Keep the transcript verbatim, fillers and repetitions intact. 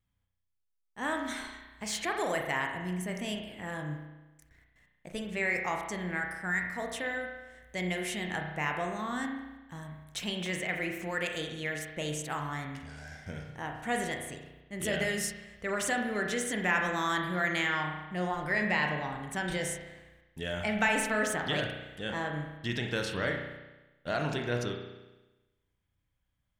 Um, I struggle with that. I mean, because I think um, I think very often in our current culture, the notion of Babylon um, changes every four to eight years based on uh, presidency. And so yeah. those there were some who were just in Babylon who are now no longer in Babylon, and some just yeah, and vice versa. Yeah, like, yeah. Um, Do you think that's right? I don't think that's a.